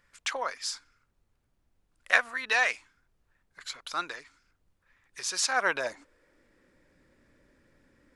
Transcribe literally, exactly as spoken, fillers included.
of toys. Every day, except Sunday, is a Saturday.